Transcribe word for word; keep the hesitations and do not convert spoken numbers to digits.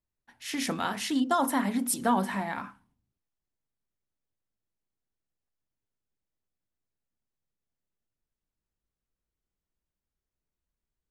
是什么？是一道菜还是几道菜啊？